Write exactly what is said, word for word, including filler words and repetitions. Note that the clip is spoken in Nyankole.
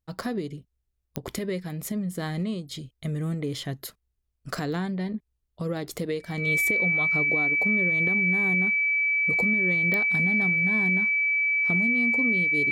Akabiri, okutebeekanisa emizaano egi emirundi eshatu nka London olwagitebeekaniise omu mwaka gwa rukumi rwenda munaana, rukumi rwenda ana na munaana hamwe n'enkumi ibiri